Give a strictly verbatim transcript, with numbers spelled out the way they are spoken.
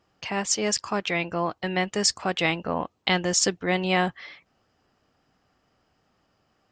Cassius quadrangle, Amynthus quadrangle, and the Sbrenia